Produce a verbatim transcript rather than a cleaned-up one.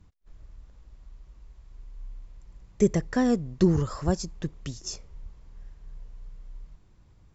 ты такая дура хватит тупить